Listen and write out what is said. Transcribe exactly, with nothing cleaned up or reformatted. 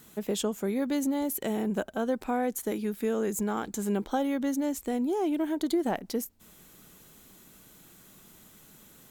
beneficial for your business and the other parts that you feel is not doesn't apply to your business, then yeah, you don't have to do that. Just